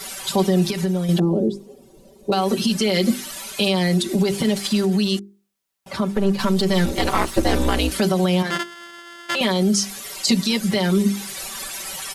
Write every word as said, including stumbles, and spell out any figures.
told him, give the million dollars. Well, he did. And within a few weeks, the company come to them and offer them money for the land and to give them